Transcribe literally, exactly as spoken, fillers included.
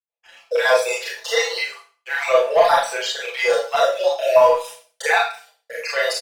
But as we continue, you're going to watch, there's going to be a level of depth and transparency